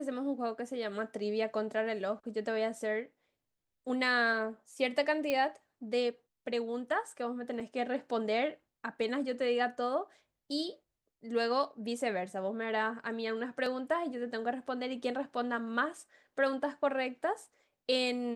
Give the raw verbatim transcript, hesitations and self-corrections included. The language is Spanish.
Hacemos un juego que se llama Trivia contra reloj. Yo te voy a hacer una cierta cantidad de preguntas que vos me tenés que responder apenas yo te diga todo y luego viceversa. Vos me harás a mí unas preguntas y yo te tengo que responder y quien responda más preguntas correctas en